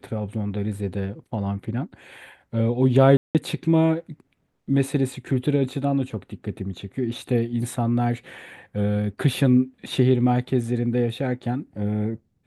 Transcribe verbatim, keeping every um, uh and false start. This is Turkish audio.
Trabzon'da, Rize'de falan filan. Ee, o yayla çıkma meselesi kültürel açıdan da çok dikkatimi çekiyor. İşte insanlar e, kışın şehir merkezlerinde yaşarken e,